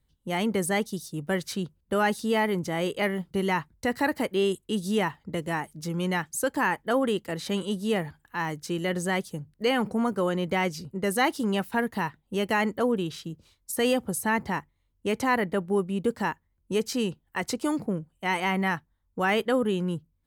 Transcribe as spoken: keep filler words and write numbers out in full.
Yayin da zaki ke barci, dawaki ya rinjaye 'yar dila ta karkaɗe igiya daga jimina, suka ɗaure ƙarshen igiyar a jelar zakin, ɗayan kuma ga wani daji. Da zakin ya farka ya ga an ɗaure shi, sai ya fusata, ya tara dabbobi duka, ya ce, a cikinku, ‘ya'yana, wa ya ɗaure ni?